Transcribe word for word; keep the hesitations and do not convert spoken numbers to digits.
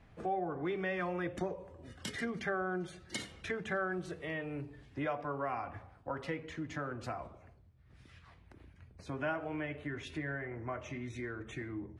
Forward, we may only put two turns, two turns in the upper rod, or take two turns out. So that will make your steering much easier to